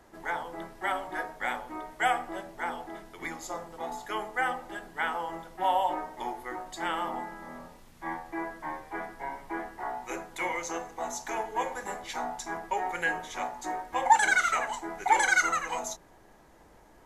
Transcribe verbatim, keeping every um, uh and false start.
Round and round and round, round and round, the wheels on the bus go round and round all over town. The doors on the bus go open and shut, open and shut, open and shut. The doors on the bus